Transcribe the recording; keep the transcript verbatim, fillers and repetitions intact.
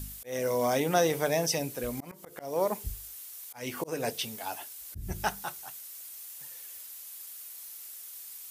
Pero hay una diferencia entre humano pecador a hijo de la chingada.